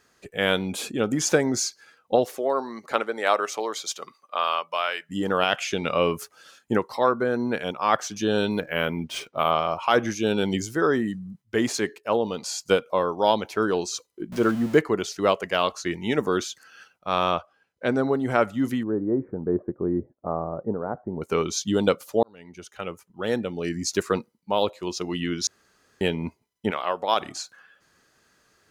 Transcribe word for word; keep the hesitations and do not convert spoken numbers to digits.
And, you know, these things all form kind of in the outer solar system uh, by the interaction of, you know, carbon and oxygen and uh, hydrogen and these very basic elements that are raw materials that are ubiquitous throughout the galaxy and the universe. Uh, and then when you have U V radiation basically uh, interacting with those, you end up forming just kind of randomly these different molecules that we use in, you know, our bodies.